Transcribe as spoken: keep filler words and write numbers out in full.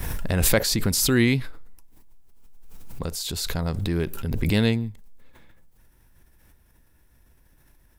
And effect sequence three, let's just kind of do it in the beginning.